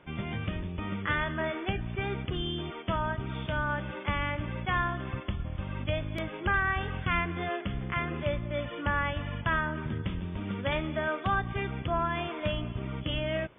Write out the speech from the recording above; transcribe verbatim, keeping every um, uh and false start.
I'm a little teapot, short and stout. This is my handle and this is my spout. When the water's boiling, here